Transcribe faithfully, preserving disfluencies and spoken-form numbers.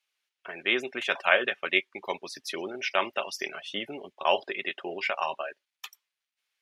Ein wesentlicher Teil der verlegten Kompositionen stammte aus den Archiven und brauchte editorische Arbeit.